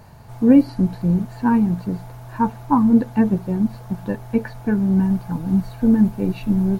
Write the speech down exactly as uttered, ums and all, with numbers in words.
Recently, scientists have found evidence of the experimental instrumentation used